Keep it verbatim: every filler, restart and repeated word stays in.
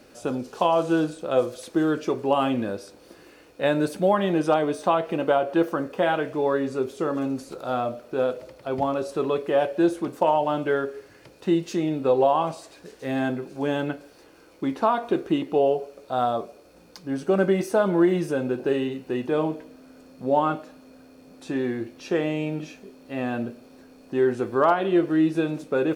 some causes of spiritual blindness. And this morning, as I was talking about different categories of sermons uh, that I want us to look at, this would fall under teaching the lost. And when we talk to people, uh, there's going to be some reason that they, they don't want to change, and there's a variety of reasons, but if